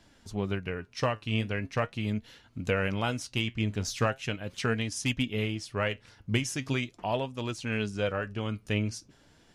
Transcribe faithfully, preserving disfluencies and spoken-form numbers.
whether they're trucking, they're in trucking, they're in landscaping, construction, attorneys, C P As, right? Basically, all of the listeners that are doing things